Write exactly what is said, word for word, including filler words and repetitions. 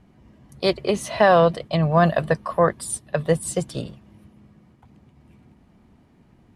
It is held in one of the courts of the city.